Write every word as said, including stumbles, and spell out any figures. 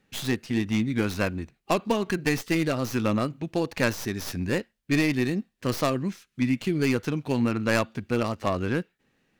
etkilediğini gözlemledim. Akbank'ın desteğiyle hazırlanan bu podcast serisinde bireylerin tasarruf, birikim ve yatırım konularında yaptıkları hataları